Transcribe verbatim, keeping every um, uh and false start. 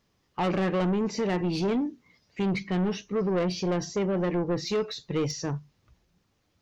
El reglament serà vigent fins que no es produeixi la seva derogació expressa.